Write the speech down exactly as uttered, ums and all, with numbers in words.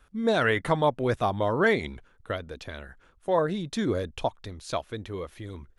"Marry, come up with a murrain," cried the tanner, for he too had talked himself into a fume.